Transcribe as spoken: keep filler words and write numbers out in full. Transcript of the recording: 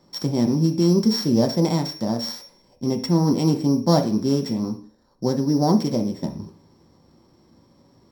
To him, he deigned to see us and asked us, in a tone anything but engaging, whether we wanted anything.